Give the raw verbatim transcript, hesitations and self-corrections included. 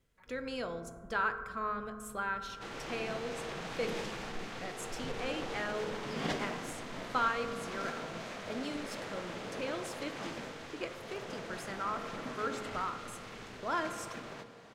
factormeals.com slash tales fifty. That's T A L E S five zero. And use code tales fifty to get fifty percent off your first box. Plus,